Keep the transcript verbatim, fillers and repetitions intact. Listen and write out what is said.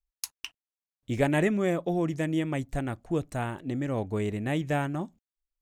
igana rĩmwe ũhũrithanie maita na kuota nĩ mĩrongo ĩrĩ na ithano.